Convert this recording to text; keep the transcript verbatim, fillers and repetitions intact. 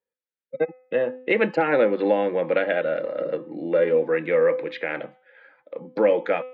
Yeah, even Thailand was a long one, but I had a, a layover in Europe, which kind of broke up